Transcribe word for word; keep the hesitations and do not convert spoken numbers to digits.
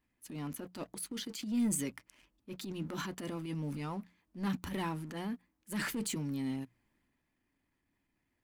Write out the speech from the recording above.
Fascynujące to usłyszeć język, jakimi bohaterowie mówią. Naprawdę zachwycił mnie.